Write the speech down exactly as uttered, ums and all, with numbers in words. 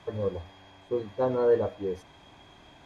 Española, sultana de la pieza.